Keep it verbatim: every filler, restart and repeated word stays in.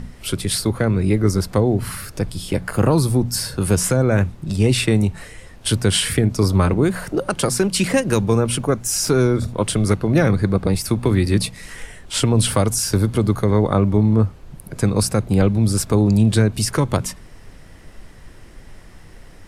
Przecież słuchamy jego zespołów takich jak Rozwód, Wesele, Jesień, czy też Święto Zmarłych, no a czasem cichego, bo na przykład, o czym zapomniałem chyba Państwu powiedzieć, Szymon Szwarc wyprodukował album, ten ostatni album zespołu Ninja Episkopat.